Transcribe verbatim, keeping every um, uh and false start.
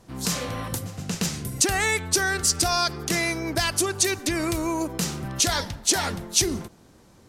Take turns talking, that's what you do. Chug, chug, chew.